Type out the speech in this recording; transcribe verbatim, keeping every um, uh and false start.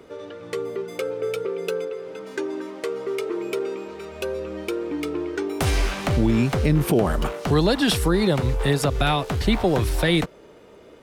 We inform. Religious freedom is about people of faith